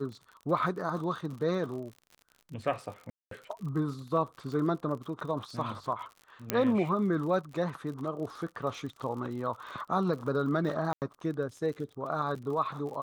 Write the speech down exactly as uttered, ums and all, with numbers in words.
واحد قاعد واخد باله. مصحصح. بالظبط زي ما انت ما بتقول كده، مش صح مم. صح. ماشي. المهم الواد جه في دماغه فكرة شيطانية، قال لك بدل ما انا قاعد كده ساكت وقاعد لوحدي